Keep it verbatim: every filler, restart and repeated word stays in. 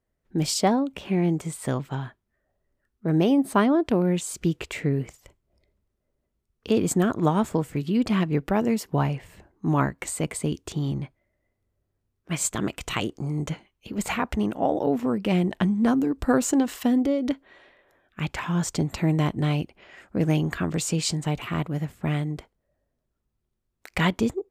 Michelle Karen De Silva. Remain silent or speak truth. It is not lawful for you to have your brother's wife. Mark six eighteen. My stomach tightened. It was happening all over again. Another person offended. I tossed and turned that night, relaying conversations I'd had with a friend. God didn't